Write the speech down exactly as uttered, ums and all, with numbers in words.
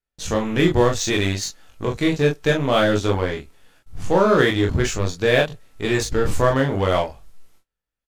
from neighbor cities located ten miles away. For a radio which was dead, it is performing well.